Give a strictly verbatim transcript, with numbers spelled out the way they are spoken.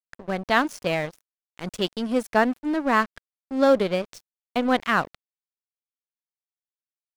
went downstairs, and taking his gun from the rack, loaded it, and went out.